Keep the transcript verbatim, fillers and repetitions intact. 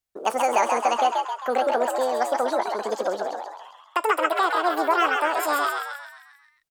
Já jsem se zvěděl, jsem to jaké konkrétní pomůcky vlastně používat, nebo ty děti používají. Tato matematika je právě výborná na to, že